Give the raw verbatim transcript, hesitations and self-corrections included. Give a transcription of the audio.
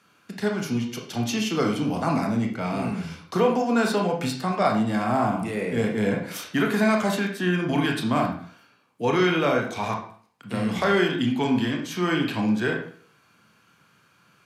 시스템을 중, 정치 이슈가 요즘 워낙 많으니까 음. 그런 부분에서 뭐 비슷한 거 아니냐. 예. 예, 예. 이렇게 생각하실지는 모르겠지만 월요일 날 과학, 그다음에 음. 화요일 인권기행, 수요일 경제